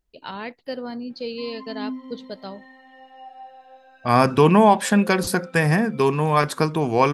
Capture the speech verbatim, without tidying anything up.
Art करवानी चाहिए, अगर आप कुछ बताओ। आ, दोनों ऑप्शन कर सकते हैं। दोनों आजकल तो वॉल